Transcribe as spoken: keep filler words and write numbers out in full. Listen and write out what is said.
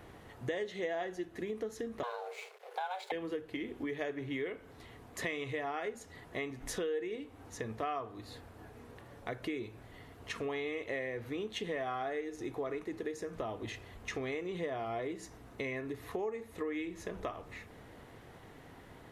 dez reais e trinta centavos. Então nós temos aqui, we have here ten reais and thirty centavos. Aqui, vinte reais e quarenta e três centavos. vinte reais and forty-three centavos.